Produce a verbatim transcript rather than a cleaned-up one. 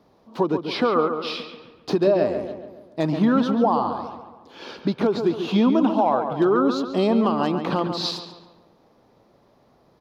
for the church today. And here's why. Because the human heart, yours and mine, comes